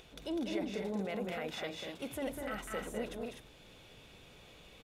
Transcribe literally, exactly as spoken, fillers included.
injectable medication. It's an acid which, which